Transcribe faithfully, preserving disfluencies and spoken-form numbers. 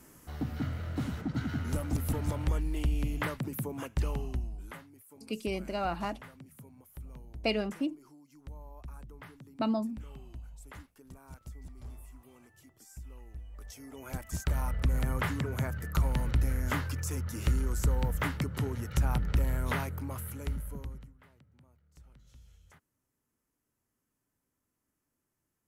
que quieren trabajar. Pero en fin, vamos. You don't have to stop now, you don't have to calm down. You can take your heels off, you can pull your top down. Like my flavor.